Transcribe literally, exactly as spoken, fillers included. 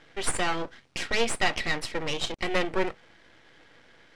your cell, trace that transformation, and then bring